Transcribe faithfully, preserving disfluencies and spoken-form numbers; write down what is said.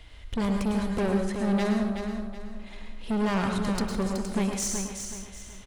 Plenty of both, you know. He laughed at the thought of this.